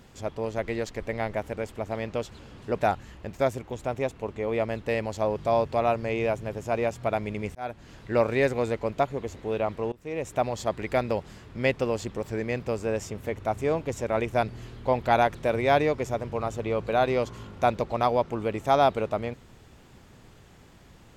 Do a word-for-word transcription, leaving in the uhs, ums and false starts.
A todos aquellos que tengan que hacer desplazamientos, lo que entre otras circunstancias, porque obviamente hemos adoptado todas las medidas necesarias para minimizar los riesgos de contagio que se pudieran producir. Estamos aplicando métodos y procedimientos de desinfectación que se realizan con carácter diario, que se hacen por una serie de operarios, tanto con agua pulverizada, pero también